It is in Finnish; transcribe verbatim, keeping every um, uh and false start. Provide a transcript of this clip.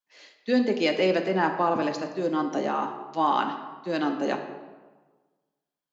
Työntekijät eivät enää palvele sitä työnantajaa, vaan työnantaja